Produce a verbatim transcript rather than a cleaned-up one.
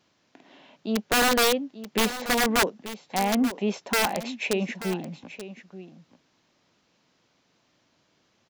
Ipoh Lane, Bristol Road and Vista Exhange Green.